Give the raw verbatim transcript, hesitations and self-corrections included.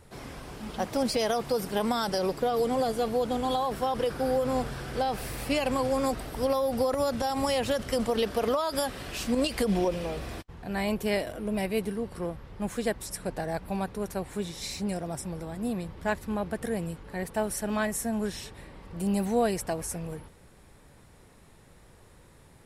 Atunci erau toți grămadă, lucrau unul la zavod, unul la o fabrică, unul la fermă, unul la ogorod, dar mă ajut câmpurile părloagă și nică bun nu. Înainte lumea avea de lucru, nu fugea pe hotare, acum toți au fugit și nu au rămas în Moldova, nimeni. Practic numai bătrânii, care stau sărmani singuri și din nevoie stau singuri.